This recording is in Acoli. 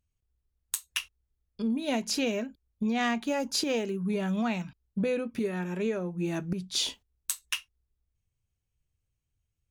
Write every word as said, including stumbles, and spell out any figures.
mia acel nyar ki acel i wi angwen bedo pyera aryo i wi abic.